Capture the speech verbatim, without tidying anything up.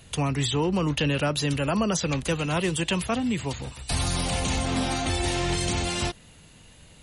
Toandro izao manotra ny arabo izay mirahalahy manasana amin'ny tiavana ary anjoitra amin'ny farany ny vaovao.